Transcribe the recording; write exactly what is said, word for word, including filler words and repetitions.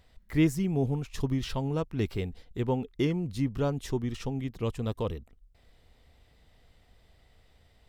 Crazy মোহন ছবির সংলাপ লেখেন এবং এম. জিবরান ছবির সঙ্গীত রচনা করেন।